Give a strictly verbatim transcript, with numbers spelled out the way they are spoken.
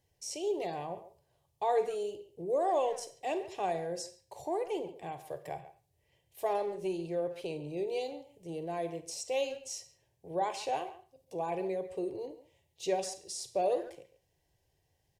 See now, are the world's empires courting Africa? From the European Union, the United States, Russia, Vladimir Putin just spoke